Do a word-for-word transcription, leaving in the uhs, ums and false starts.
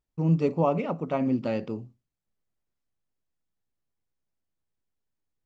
तुम देखो आगे, आपको टाइम मिलता है तो।